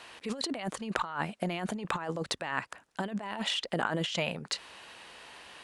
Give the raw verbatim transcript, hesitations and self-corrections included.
He looked at Anthony Pye, and Anthony Pye looked back, unabashed and unashamed.